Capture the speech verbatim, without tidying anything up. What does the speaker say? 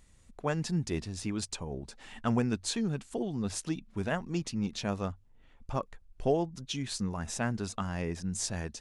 Quentin did as he was told, and when the two had fallen asleep without meeting each other, Puck poured the juice in Lysander's eyes and said,